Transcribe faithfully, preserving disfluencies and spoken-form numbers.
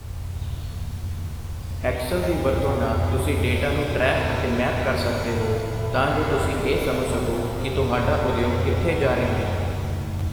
Excel ਦੀ ਵਰਤੋਂ ਨਾਲ ਤੁਸੀਂ ਡੇਟਾ ਨੂੰ ਟਰੈਕ ਅਤੇ ਮੈਪ ਕਰ ਸਕਦੇ ਹੋ ਤਾਂ ਜੋ ਤੁਸੀਂ ਇਹ ਸਮਝ ਸਕੋ ਕਿ ਤੁਹਾਡਾ ਉਦਯੋਗ ਕਿੱਥੇ ਜਾ ਰਿਹਾ ਹੈ।